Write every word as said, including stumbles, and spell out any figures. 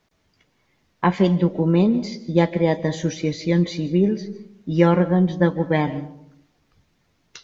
Ha fet documents i ha creat associacions civils i òrgans de govern.